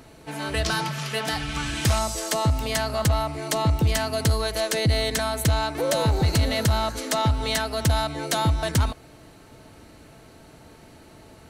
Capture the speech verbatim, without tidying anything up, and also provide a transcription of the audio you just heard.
Rebop, rebop, pop, pop, me I go pop, pop, me I go do it every day, non stop, stop, begin it pop, pop, me I go top, top, and I'm